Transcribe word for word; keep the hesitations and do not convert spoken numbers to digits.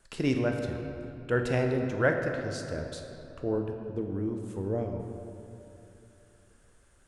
Kitty left him. D'Artagnan directed his steps toward the Rue Férou.